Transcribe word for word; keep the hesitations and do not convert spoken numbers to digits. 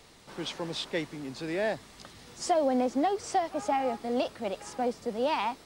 from escaping into the air. So when there's no surface area of the liquid exposed to the air,